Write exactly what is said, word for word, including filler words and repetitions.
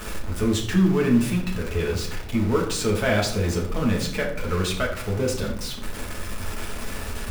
With those two wooden feet of his, he worked so fast that his opponents kept at a respectful distance.